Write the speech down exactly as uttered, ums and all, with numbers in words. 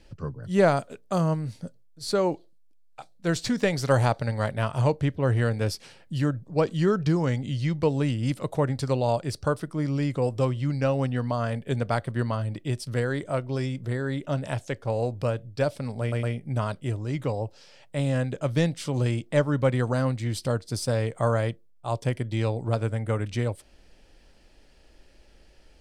program? Yeah. Um, so there's two things that are happening right now. I hope people are hearing this. You're, what you're doing, you believe, according to the law, is perfectly legal, though you know in your mind, in the back of your mind, it's very ugly, very unethical, but definitely not illegal. And eventually everybody around you starts to say, all right, I'll take a deal rather than go to jail.